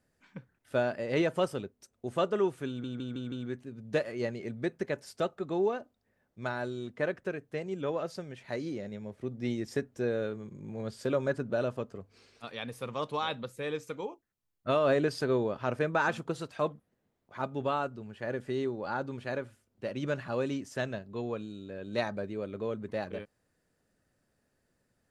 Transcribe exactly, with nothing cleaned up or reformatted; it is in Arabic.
فهي فصلت وفضلوا في ال... يعني البت كانت ستك جوه مع الكاركتر التاني اللي هو اصلا مش حقيقي، يعني المفروض دي ست ممثله وماتت بقالها فتره. اه يعني السيرفرات وقعت بس هي لسه جوه. اه هي لسه جوه حرفيا بقى، عاشوا قصه حب وحبوا بعض ومش عارف ايه، وقعدوا مش عارف تقريبا حوالي سنه جوه اللعبه دي ولا جوه البتاع ده.